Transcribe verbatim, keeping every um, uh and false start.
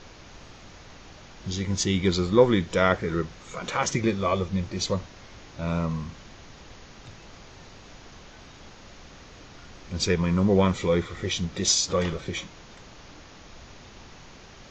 As you can see, gives us a lovely dark, little, fantastic little olive mint, this one. Um, I'd say my number one fly for fishing this style of fishing.